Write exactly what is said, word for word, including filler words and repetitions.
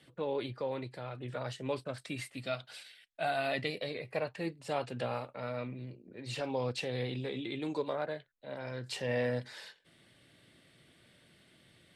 molto iconica, vivace, molto artistica, eh, ed è, è- è caratterizzata da, ehm, diciamo, c'è il, il- il lungomare, eh, c'è